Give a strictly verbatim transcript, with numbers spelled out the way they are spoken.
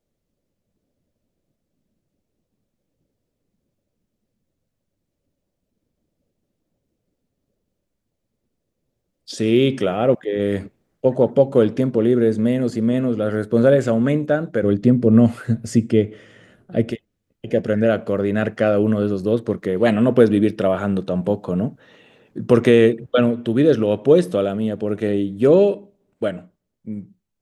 Sí, claro que poco a poco el tiempo libre es menos y menos, las responsabilidades aumentan, pero el tiempo no. Así que hay que, hay que aprender a coordinar cada uno de esos dos porque, bueno, no puedes vivir trabajando tampoco, ¿no? Porque, bueno, tu vida es lo opuesto a la mía, porque yo, bueno,